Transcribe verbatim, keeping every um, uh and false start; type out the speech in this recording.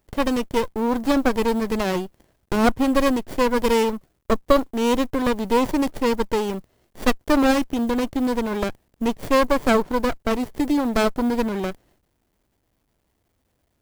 ഘടനയ്ക്ക് ഊർജം പകരുന്നതിനായി ആഭ്യന്തര നിക്ഷേപകരെയും ഒപ്പം നേരിട്ടുള്ള വിദേശ നിക്ഷേപത്തെയും ശക്തമായി പിന്തുണയ്ക്കുന്നതിനുള്ള നിക്ഷേപ സൗഹൃദ പരിസ്ഥിതി ഉണ്ടാക്കുന്നതിനുള്ള